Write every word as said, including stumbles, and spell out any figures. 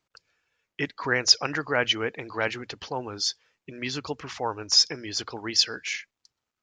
It grants undergraduate and graduate diplomas in musical performance and musical research.